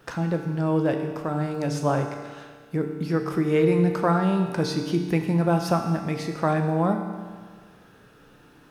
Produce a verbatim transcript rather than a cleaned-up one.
Kind of know that you're crying as like you're, you're creating the crying because you keep thinking about something that makes you cry more.